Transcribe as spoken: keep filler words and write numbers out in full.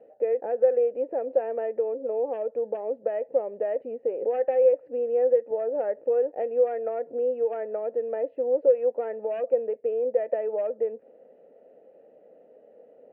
As a lady, sometimes I don't know how to bounce back from that, she said. What I experienced, it was hurtful, and you are not me, you are not in my shoes, so you can't walk in the pain that I walked in.